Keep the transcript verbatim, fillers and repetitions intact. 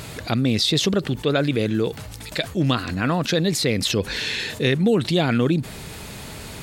ammessi, e soprattutto a livello umana, no? Cioè nel senso, eh, molti hanno rim-